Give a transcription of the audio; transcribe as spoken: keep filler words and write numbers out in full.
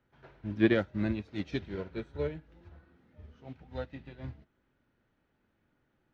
В дверях нанесли четвертый слой шумопоглотителя.